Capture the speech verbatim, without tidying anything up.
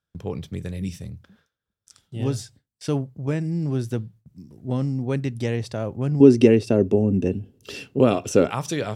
important to me than anything. Yeah. Was so when was the one when did Gary Starr when was Gary Starr born then? Well, so after